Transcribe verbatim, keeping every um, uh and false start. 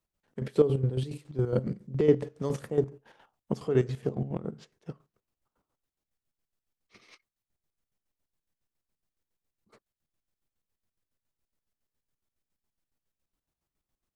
mais plutôt dans une logique de, euh, d'aide, d'entraide entre les différents euh, secteurs.